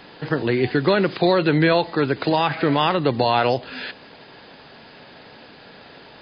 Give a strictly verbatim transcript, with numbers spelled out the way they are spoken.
differently. If you're going to pour the milk or the colostrum out of the bottle,